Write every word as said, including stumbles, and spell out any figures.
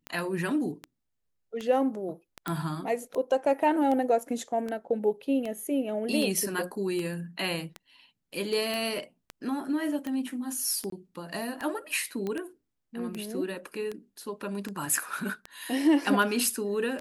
É o jambu. O jambu. Aham. Mas o tacacá não é um negócio que a gente come na cumbuquinha, assim? É um Isso, na líquido? cuia. É. Ele é. Não, não é exatamente uma sopa. É, é uma mistura. É uma Uhum. mistura, é porque sopa é muito básico. É uma mistura